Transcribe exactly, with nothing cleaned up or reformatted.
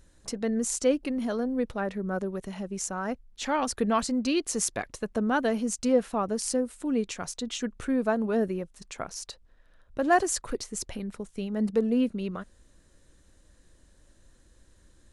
"To have been mistaken, Helen," replied her mother with a heavy sigh. "Charles could not indeed suspect that the mother his dear father so fully trusted should prove unworthy of the trust. But let us quit this painful theme, and believe me, my